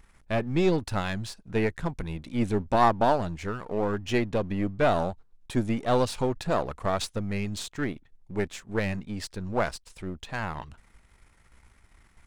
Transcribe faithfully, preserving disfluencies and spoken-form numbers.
At meal times, they accompanied either Bob Ollinger or J W Bell to the Ellis Hotel across the main street, which ran east and west through town.